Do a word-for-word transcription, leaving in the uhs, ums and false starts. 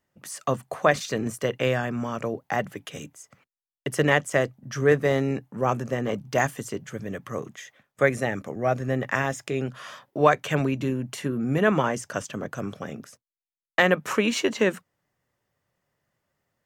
of questions that A I model advocates. It's an asset-driven rather than a deficit-driven approach. For example, rather than asking, what can we do to minimize customer complaints? An appreciative